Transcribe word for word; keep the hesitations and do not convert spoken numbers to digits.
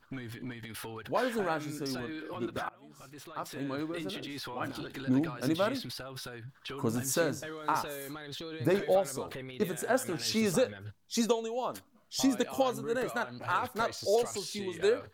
moving moving forward. Why doesn't Rashi um, say so on the, the panel, I'd just like to introduce well, let, let the guys Anybody? introduce themselves. So because it says ah, so my name's Jordan, they also. If it's Esther, she is it. She's the only one. She's oh, the cause I'm of the name. It's not half, not also she was there.